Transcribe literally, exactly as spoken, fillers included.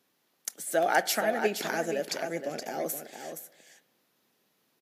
So I try so to be positive, positive to everyone, everyone else. else.